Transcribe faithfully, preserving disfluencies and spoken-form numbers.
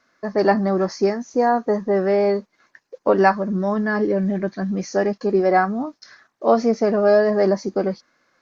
desde las neurociencias, desde ver o las hormonas, los neurotransmisores que liberamos, o si se lo veo desde la psicología.